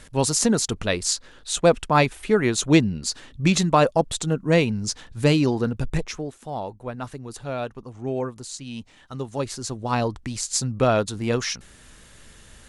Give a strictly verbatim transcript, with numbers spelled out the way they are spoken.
was a sinister place, swept by furious winds, beaten by obstinate rains, veiled in a perpetual fog where nothing was heard but the roar of the sea and the voices of wild beasts and birds of the ocean.